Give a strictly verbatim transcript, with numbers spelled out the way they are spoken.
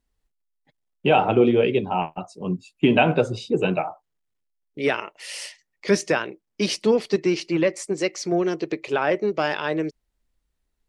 Ja, hallo lieber Egenhard und vielen Dank, dass ich hier sein darf. Ja, Christian, ich durfte dich die letzten sechs Monate begleiten bei einem